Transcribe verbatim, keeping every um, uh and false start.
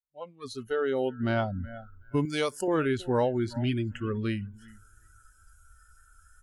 One was a very old man, whom the authorities were always meaning to relieve.